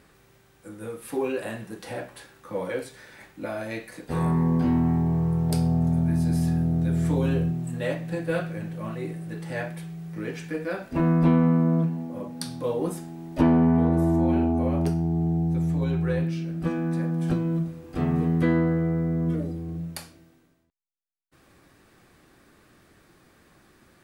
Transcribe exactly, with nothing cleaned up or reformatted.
the full and the tapped coils, like um, this is the full neck pickup and only the tapped bridge pickup, or both, both full, or the full bridge and tapped.